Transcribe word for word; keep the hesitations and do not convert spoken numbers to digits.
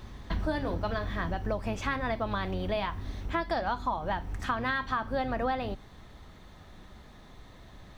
เพื่อนหนูกำลังหาแบบโลเคชั่นอะไรประมาณนี้เลยอะถ้าเกิดว่าขอแบบคราวหน้าพาเพื่อนมาด้วยอะไร